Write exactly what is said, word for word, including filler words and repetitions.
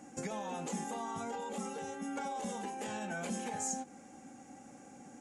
Gone too far over Leno and her kiss.